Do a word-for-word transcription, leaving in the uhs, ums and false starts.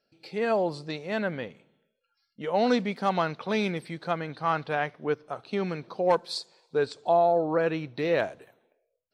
kills the enemy. You only become unclean if you come in contact with a human corpse that's already dead.